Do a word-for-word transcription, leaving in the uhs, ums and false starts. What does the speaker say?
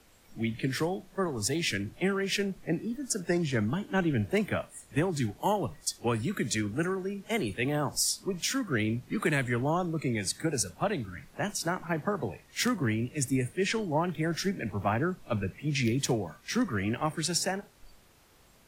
Weed control, fertilization, aeration, and even some things you might not even think of. They'll do all of it, while you could do literally anything else. With TruGreen, you can have your lawn looking as good as a putting green. That's not hyperbole. TruGreen is the official lawn care treatment provider of the P G A Tour. TruGreen offers a san-